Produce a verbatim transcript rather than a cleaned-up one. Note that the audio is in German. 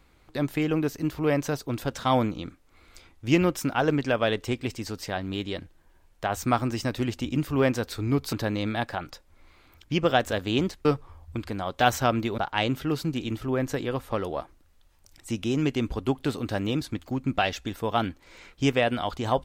Empfehlung des Influencers und vertrauen ihm. Wir nutzen alle mittlerweile täglich die sozialen Medien. Das machen sich natürlich die Influencer zu Nutzunternehmen erkannt. Wie bereits erwähnt, und genau das haben die beeinflussen die Influencer ihre Follower. Sie gehen mit dem Produkt des Unternehmens mit gutem Beispiel voran. Hier werden auch die Haupt